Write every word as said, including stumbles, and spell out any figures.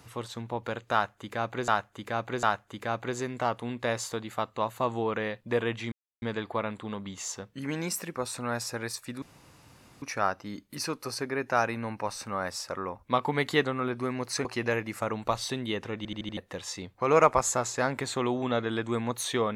forse un po' per tattica, ha pres- tattica, pres- tattica, ha presentato un testo di fatto a favore del regime del quarantuno bis. I ministri possono essere sfiduciati, i sottosegretari non possono esserlo, ma come chiedono le due mozioni, chiedere di fare un passo indietro e di dimettersi. Qualora passasse anche solo una delle due mozioni,